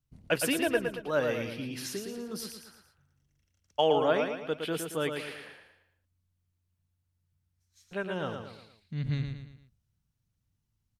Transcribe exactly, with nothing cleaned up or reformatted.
I've, I've seen, seen him in play. play. He seems all right, but just like I don't know. Mm-hmm.